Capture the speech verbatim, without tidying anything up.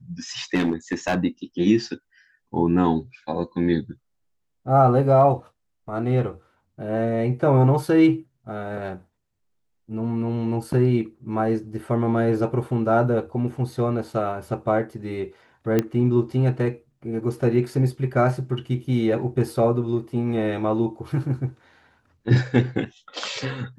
do sistema. Você sabe o que, que é isso? Ou não? Fala comigo. Ah, legal, maneiro. É, então, eu não sei, é, não, não, não sei mais de forma mais aprofundada como funciona essa, essa parte de Red Team, Blue Team. Até eu gostaria que você me explicasse por que, que o pessoal do Blue Team é maluco.